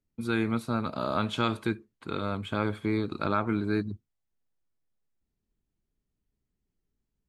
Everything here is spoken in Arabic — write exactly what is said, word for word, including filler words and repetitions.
زي مثلا انشارتد، مش عارف ايه الالعاب اللي زي دي.